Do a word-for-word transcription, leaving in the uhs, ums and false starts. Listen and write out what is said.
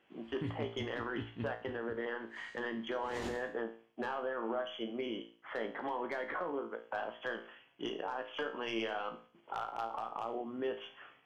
just taking every second of it in and enjoying it. And now they're rushing me, saying, come on, we got to go a little bit faster. And I certainly, um, I, I, I will miss